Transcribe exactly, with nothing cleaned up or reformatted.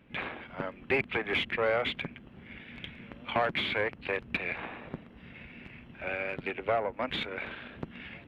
I'm deeply distressed and heartsick that uh, uh, the developments uh,